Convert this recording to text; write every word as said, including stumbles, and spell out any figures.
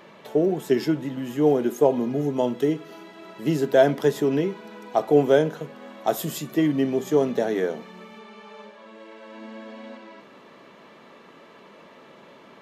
Trop, ces jeux d'illusions et de formes mouvementées visent à impressionner, à convaincre, à susciter une émotion intérieure.